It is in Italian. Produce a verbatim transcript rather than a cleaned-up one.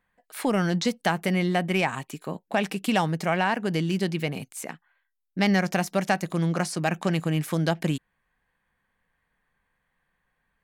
furono gettate nell'Adriatico, qualche chilometro a largo del lido di Venezia. Vennero trasportate con un grosso barcone con il fondo aprito.